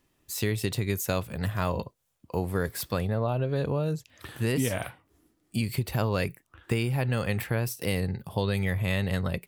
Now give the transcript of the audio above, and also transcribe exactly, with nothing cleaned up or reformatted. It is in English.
serious it took itself and how over-explained a lot of it was. This, yeah, you could tell like they had no interest in holding your hand and like